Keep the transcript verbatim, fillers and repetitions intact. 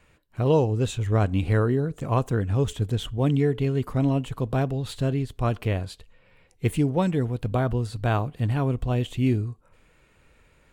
Hello, this is Rodney Harrier, the author and host of this one-year daily chronological Bible studies podcast. If you wonder what the Bible is about and how it applies to you,